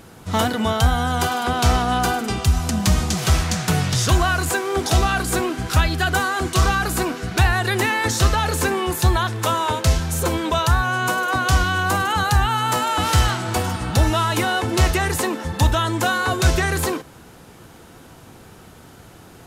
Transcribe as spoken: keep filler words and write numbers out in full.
арман. Жыларсың, құларсың, қайтадан тұрарсың, бәріне шыдарсың, сынаққа сынба. Мұңайып нетерсің, бұдан да өтерсің.